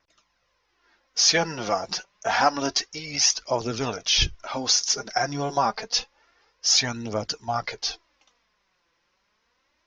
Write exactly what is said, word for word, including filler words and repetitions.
Sjönvad, a hamlet east of the village, hosts an annual market, Sjönvad Market.